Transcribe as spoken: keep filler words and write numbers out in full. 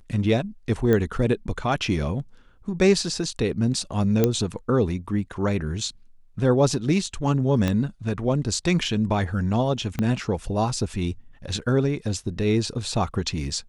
And yet, if we are to credit Boccaccio, who bases his statements on those of early Greek writers, there was at least one woman that won distinction by her knowledge of natural philosophy as early as the days of Socrates.